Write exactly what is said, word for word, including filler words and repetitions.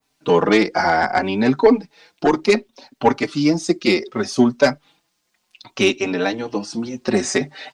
torre a, a Ninel Conde. ¿Por qué? Porque fíjense que resulta que en el año dos mil trece